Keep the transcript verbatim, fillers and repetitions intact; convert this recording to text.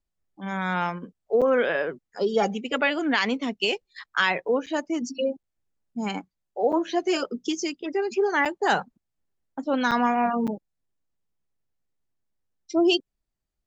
আহ ওর আহ, ইয়া দীপিকা পাড়ুকোন রানী থাকে। আর ওর সাথে যে, হ্যাঁ, ওর সাথে কিছু কে যেন ছিল নায়কটা। আচ্ছা ওর নাম আমার, শহীদ,